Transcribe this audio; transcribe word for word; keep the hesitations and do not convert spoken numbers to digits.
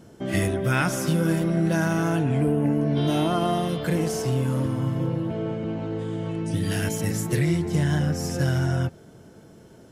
El vacío en la luna creció, las estrellas